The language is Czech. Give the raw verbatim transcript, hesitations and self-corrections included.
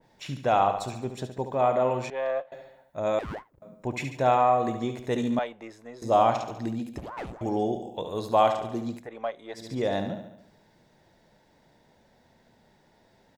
čítá, což by předpokládalo, že uh, počítá lidi, kteří mají Disney, zvlášť od lidí, kteří mají Hulu, zvlášť od lidí, kteří mají E S P N.